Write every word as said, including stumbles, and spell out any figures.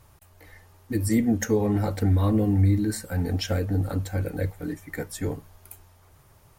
Mit sieben Toren hatte Manon Melis einen entscheidenden Anteil an der Qualifikation.